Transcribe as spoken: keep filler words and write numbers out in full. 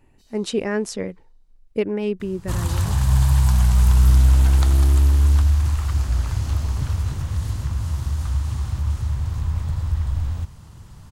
And she answered, "It may be that I will."